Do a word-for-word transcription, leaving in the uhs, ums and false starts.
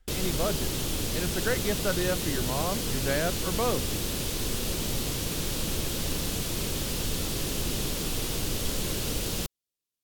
any budget. And it's a great gift idea for your mom, your dad, or both.